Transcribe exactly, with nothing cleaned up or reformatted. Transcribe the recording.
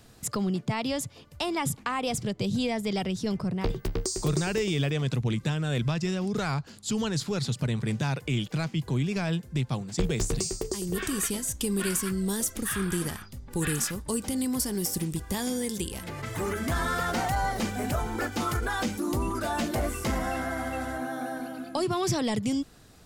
comunitarios en las áreas protegidas de la región Cornare. Cornare y el área metropolitana del Valle de Aburrá suman esfuerzos para enfrentar el tráfico ilegal de fauna silvestre. Hay noticias que merecen más profundidad. Por eso, hoy tenemos a nuestro invitado del día. Cornare, el hombre por naturaleza. Hoy vamos a hablar de un